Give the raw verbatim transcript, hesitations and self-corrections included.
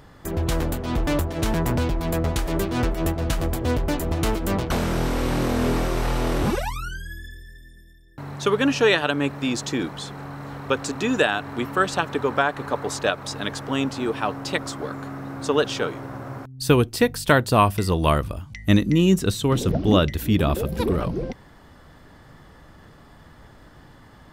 So we're going to show you how to make these tubes. But to do that, we first have to go back a couple steps and explain to you how ticks work. So let's show you. So a tick starts off as a larva, and it needs a source of blood to feed off of to grow.